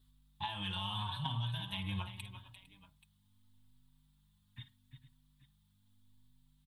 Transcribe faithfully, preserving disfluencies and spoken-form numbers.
حاول اه عامة هتعجبك.